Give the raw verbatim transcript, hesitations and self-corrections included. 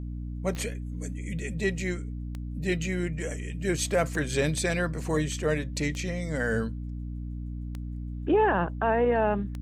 What's did you did you do stuff for Zen Center before you started teaching, or? Yeah, I um,